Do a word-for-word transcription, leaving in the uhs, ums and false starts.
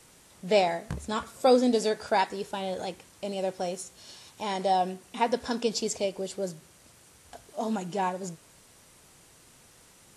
there. It's not frozen dessert crap that you find at like any other place. And um, I had the pumpkin cheesecake, which was, oh my god, it was